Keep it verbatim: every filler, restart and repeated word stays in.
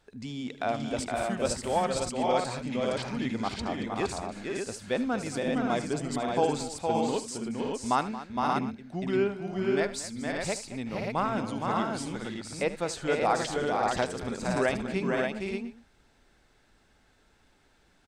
die, ähm, das Gefühl, was dort, was die Leute hatten, die Leute Studie gemacht haben, ist, dass wenn man diese Google My Business Posts benutzt, man, man in Google, Google Maps, Maps in den normalen Suchergebnissen etwas höher dargestellt wird. Das heißt, dass man im Ranking, Ranking